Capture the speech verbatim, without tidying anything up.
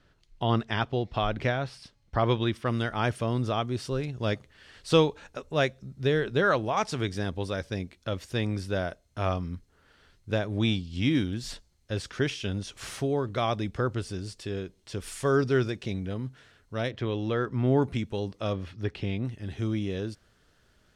on Apple Podcasts, probably from their iPhones, obviously. Like, so like there, there are lots of examples, I think, of things that, um, that we use as Christians for godly purposes to, to further the kingdom, right? To alert more people of the King and who he is.